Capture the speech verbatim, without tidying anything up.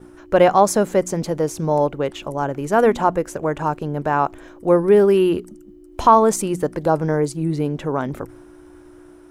But it also fits into this mold, which a lot of these other topics that we're talking about were really policies that the governor is using to run for.